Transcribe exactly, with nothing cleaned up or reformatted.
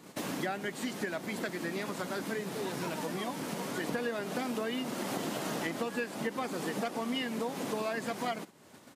Ya no existe la pista que teníamos acá al frente, ya se la comió, se está levantando ahí. Entonces, ¿qué pasa? Se está comiendo toda esa parte.